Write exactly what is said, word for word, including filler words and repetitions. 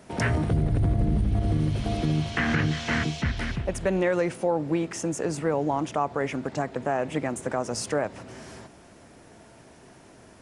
It's been nearly four weeks since Israel launched Operation Protective Edge against the Gaza Strip.